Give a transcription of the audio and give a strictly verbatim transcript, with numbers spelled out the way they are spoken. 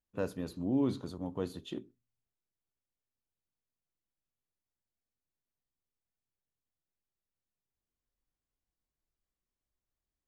das minhas músicas, alguma coisa do tipo?